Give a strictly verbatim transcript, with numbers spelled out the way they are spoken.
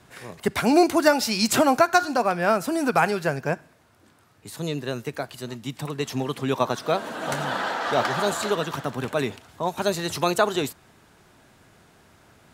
이렇게 방문 포장 시 이천 원 깎아준다고 하면 손님들 많이 오지 않을까요? 이 손님들한테 깎기 전에 네 턱을 내 주먹으로 돌려 깎아줄까? 야, 그 화장실 찢어가지고 갖다 버려 빨리. 어? 화장실에 주방이 짜부러져 있어.